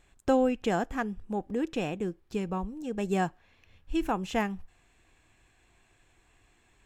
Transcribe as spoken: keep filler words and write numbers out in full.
tôi trở thành một đứa trẻ được chơi bóng như bây giờ. Hy vọng rằng